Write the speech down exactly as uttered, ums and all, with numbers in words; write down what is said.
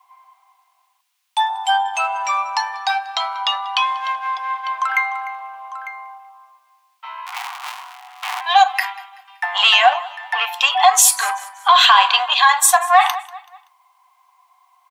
Look, Leo, Lifty and Scoop are hiding behind some rats.